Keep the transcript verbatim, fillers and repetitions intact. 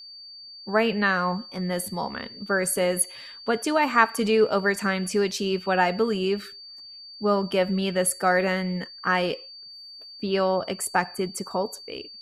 right now in this moment versus what do I have to do over time to achieve what I believe will give me this garden I feel expected to cultivate.